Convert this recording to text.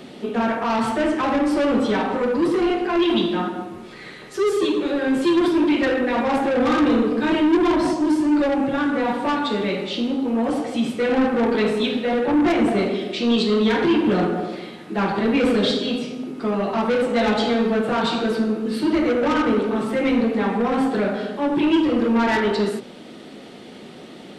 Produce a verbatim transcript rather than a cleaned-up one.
Dar astăzi avem soluția, produsele Calivita. Sunt sigur sunt printre dumneavoastră oameni care nu au spus încă un plan de afacere și nu cunosc sistemul progresiv de recompense și nici linia triplă. Dar trebuie să știți că aveți de la cine învăța și că sunt sute de oameni asemeni dumneavoastră au primit îndrumarea necesară.